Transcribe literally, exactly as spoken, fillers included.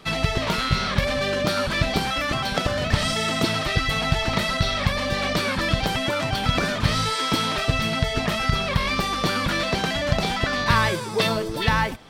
I would like